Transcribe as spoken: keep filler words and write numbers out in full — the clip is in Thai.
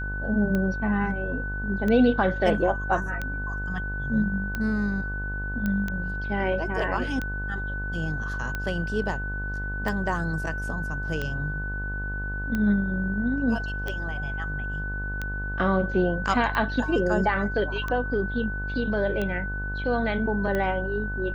เออใช่มันจะไม่มีคอนเสิร์ตเยอะประมาณนี้อืมอืมอืมใช่ถ้าเกิดว่าให้นำเพลงเหรอคะเพลงที่แบบดังๆสักสองสามเพลงอืมว่ามีเพลงอะไรแนะนำไหมเอาจริงเอาถ้าเอาคิดถึงดังสุดนี่ก็คือพี่พี่เบิร์ดเลยนะช่วงนั้นบูมเบอแรงนี่ฮิต